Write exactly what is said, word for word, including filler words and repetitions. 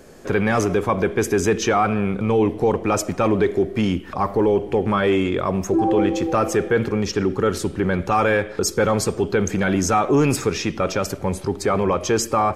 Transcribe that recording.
Trenează de fapt de peste zece ani noul corp la Spitalul de Copii. Acolo tocmai am făcut o licitație pentru niște lucrări suplimentare. Sperăm să putem finaliza în sfârșit această construcție anul acesta.